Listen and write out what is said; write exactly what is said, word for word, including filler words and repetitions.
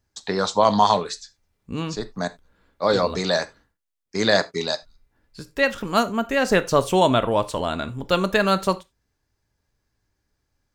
jos vaan mahdollista. Mm. Sitten me, oi joo, bileet, bileet, bileet. Siis tiedätkö, mä, mä tiesin, että sä oot suomenruotsalainen, mutta en mä tiennyt, että sä oot